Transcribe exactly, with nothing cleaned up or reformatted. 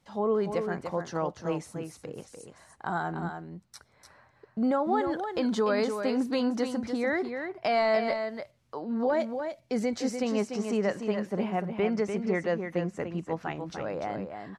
totally, totally different, different cultural, cultural place, place and space. space. Um, um, no one, no one enjoys, enjoys things being disappeared, disappeared and, and What, what is interesting is, interesting is to see is that to see things that, that have been disappeared, disappeared are things that people find joy in. in.